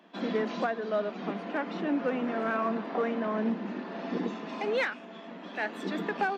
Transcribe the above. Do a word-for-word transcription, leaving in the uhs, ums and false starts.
See, there's quite a lot of construction going around, going on. And yeah, that's just about